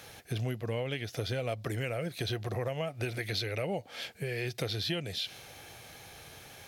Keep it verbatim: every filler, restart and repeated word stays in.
es muy probable que esta sea la primera vez que se programa desde que se grabó eh, estas sesiones.